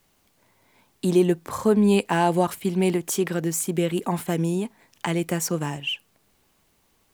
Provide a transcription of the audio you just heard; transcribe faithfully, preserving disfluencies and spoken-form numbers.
Il est le premier à avoir filmé le tigre de Sibérie en famille, à l'état sauvage.